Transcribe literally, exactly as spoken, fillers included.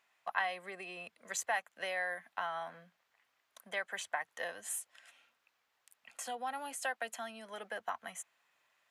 I really respect their um, their perspectives. So why don't I start by telling you a little bit about myself.